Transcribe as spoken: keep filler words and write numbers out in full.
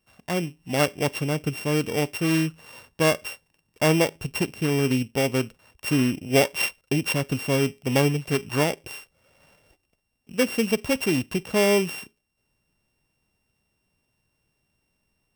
I might watch an episode or two, but I'm not particularly bothered to watch each episode the moment it drops. This is a pity because